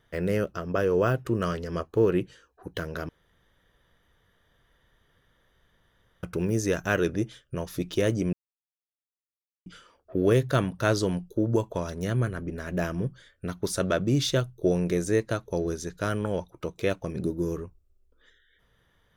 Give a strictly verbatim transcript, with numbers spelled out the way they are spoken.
eneo ambayo watu na wanyamapori hutangamana. Matumizi ya ardhi na ufikiaji huweka mkazo mkubwa kwa wanyama na binadamu na kusababisha kuongezeka kwa uwezekano wa kutokea kwa migogoro.